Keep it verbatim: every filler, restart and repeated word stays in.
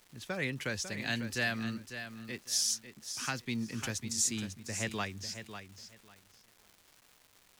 It's very interesting, very interesting. and, um, and um, it's, it's has been interesting to see the headlines. The headlines.